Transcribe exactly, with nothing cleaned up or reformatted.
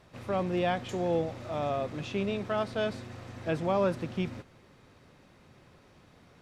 from the actual uh, machining process, as well as to keep